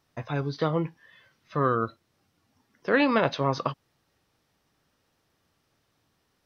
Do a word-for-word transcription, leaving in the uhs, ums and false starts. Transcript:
if I was down for thirty minutes when I was up